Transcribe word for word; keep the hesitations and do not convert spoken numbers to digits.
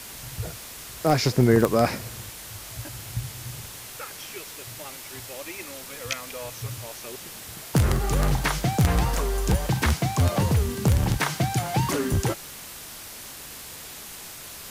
That's just the moon up there. That's just a planetary body in orbit around our, our solar system.